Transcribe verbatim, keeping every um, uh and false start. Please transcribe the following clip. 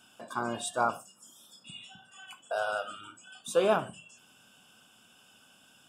that kind of stuff. Um, so yeah.